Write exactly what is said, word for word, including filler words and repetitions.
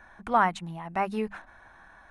Oblige me, I beg you.